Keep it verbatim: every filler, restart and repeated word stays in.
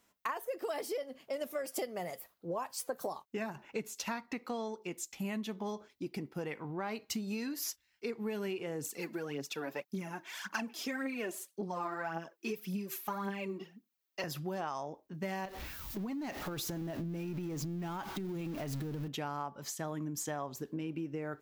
Ask a question in the first ten minutes. Watch the clock. Yeah, it's tactical. It's tangible. You can put it right to use. It really is. It really is terrific. Yeah. I'm curious, Laura, if you find as well that when that person that maybe is not doing as good of a job of selling themselves, that maybe they're